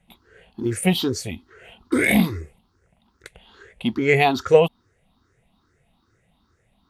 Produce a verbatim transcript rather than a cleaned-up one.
and efficiency. Keeping your hands close.